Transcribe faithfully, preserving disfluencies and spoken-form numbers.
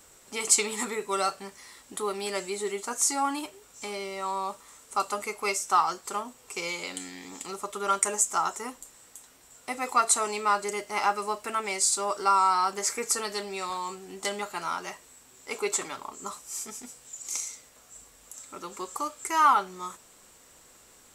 diecimila visualizzazioni, e ho fatto anche quest'altro che l'ho fatto durante l'estate. E poi qua c'è un'immagine, eh, avevo appena messo la descrizione del mio, del mio canale, e qui c'è mio nonno. Vado un po' con calma.